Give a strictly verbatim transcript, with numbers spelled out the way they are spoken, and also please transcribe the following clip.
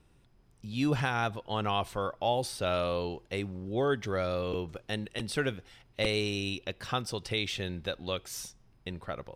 you have on offer also a wardrobe and, and sort of a, a consultation that looks incredible.